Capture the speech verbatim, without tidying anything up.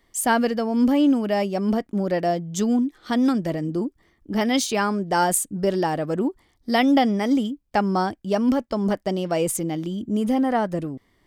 ಸಾವಿರದ ಒಂಬೈನೂರ ಎಂಬತ್ತ್ಮೂರರ ಜೂನ್ ಹನ್ನೊಂದರಂದು, ಘನಶ್ಯಾಮ್ ದಾಸ್ ಬಿರ್ಲಾರವರು ಲಂಡನ್‌ನಲ್ಲಿ ತಮ್ಮ ಎಂಬತ್ತೊಂಬತ್ತನೇ ವಯಸ್ಸಿನಲ್ಲಿ ನಿಧನರಾದರು.